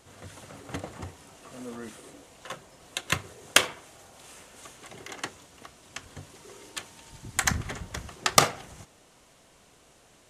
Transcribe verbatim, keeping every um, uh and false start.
on the roof.